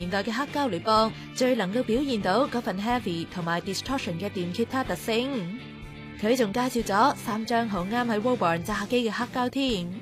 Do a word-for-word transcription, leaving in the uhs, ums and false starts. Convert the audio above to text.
年代嘅黑膠嚟幫，最能夠表現到嗰份 heavy 同埋 distortion 嘅電吉他特性。佢仲介紹咗三張好啱喺 Woburn 炸機嘅黑膠添。